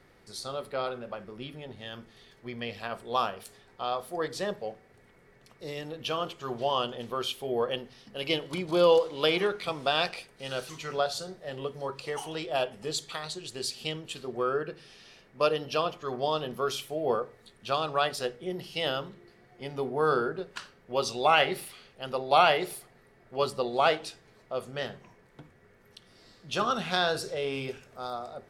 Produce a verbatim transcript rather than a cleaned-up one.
the Son of God, and that by believing in him, we may have life. Uh, for example, in John chapter one and verse four, and, and again, we will later come back in a future lesson and look more carefully at this passage, this hymn to the Word. But in John chapter one and verse four, John writes that in him, in the Word, was life, and the life was the light of men. John has a, uh, a